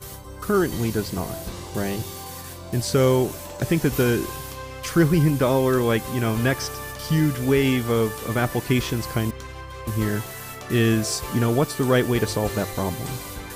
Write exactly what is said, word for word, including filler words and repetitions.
currently does not, right? And so I think that the trillion dollar, like, you know, next huge wave of, of applications kind of here is, you know, what's the right way to solve that problem?